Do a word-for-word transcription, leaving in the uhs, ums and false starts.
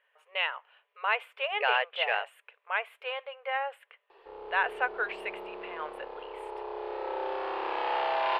Now, my standing gotcha. desk, my standing desk, that sucker's sixty pounds at least.